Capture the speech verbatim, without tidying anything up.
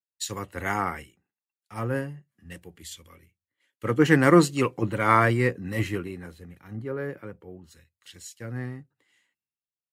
popisovat ráj, ale nepopisovali. Protože na rozdíl od ráje nežili na zemi andělé, ale pouze křesťané,